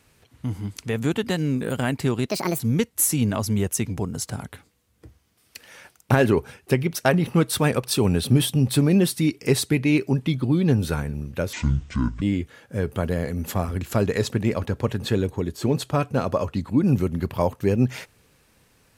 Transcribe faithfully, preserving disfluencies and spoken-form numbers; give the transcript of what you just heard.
Mhm. Wer würde denn rein theoretisch alles mitziehen aus dem jetzigen Bundestag? Also, da gibt's eigentlich nur zwei Optionen. Es müssten zumindest die S P D und die Grünen sein. Das sind die äh, bei der im Fall der S P D auch der potenzielle Koalitionspartner, aber auch die Grünen würden gebraucht werden.